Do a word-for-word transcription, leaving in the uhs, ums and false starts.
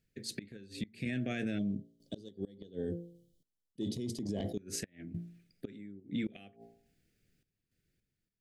because you can buy them as like regular. They taste exactly the same, but you, you opt